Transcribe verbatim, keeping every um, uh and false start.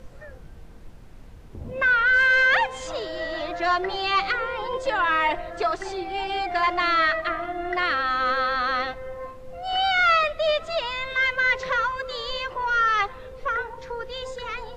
拿起这面卷儿就许个难难，念的进来嘛，愁的欢，放出的闲